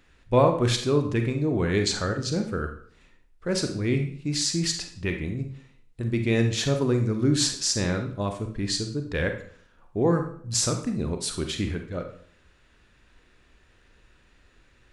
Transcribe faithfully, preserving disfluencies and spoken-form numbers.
Bob was still digging away as hard as ever. Presently he ceased digging and began shoveling the loose sand off a piece of the deck, or something else which he had got